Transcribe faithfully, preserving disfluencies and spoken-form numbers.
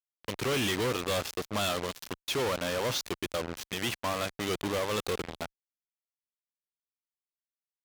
Kontrolli kord aastas maja konstruktsioone ja vastupidavust nii vihmale kui ka tugevale tormile.